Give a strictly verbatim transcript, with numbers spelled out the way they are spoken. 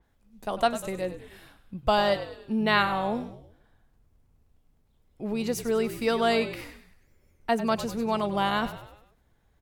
felt devastated. But now we just really feel like as much as we want to laugh